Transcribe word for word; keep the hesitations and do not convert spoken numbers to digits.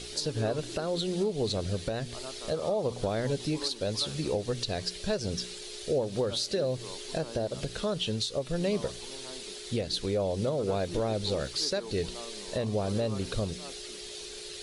must have had a thousand rubles on her back, and all acquired at the expense of the overtaxed peasant, or worse still, at that of the conscience of her neighbor. Yes, we all know why bribes are accepted, and why men become